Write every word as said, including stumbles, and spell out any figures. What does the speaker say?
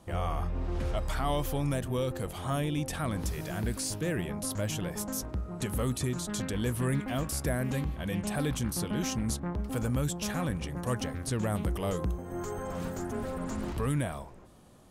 are a powerful network of highly talented and experienced specialists devoted to delivering outstanding and intelligent solutions for the most challenging projects around the globe. Brunel.